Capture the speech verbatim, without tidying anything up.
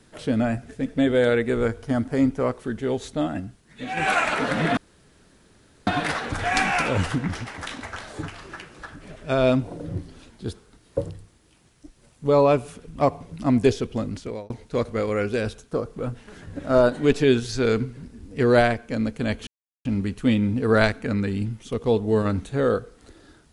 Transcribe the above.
I think maybe I ought to give a campaign talk for Jill Stein. um, just well, I've I'll, I'm disciplined, so I'll talk about what I was asked to talk about, uh, which is uh, Iraq and the connection between Iraq and the so-called war on terror.